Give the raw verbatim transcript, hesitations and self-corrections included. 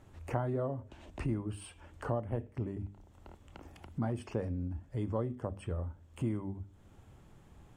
Caio Piws Corhegli, Maes Llyn ei foicotio giw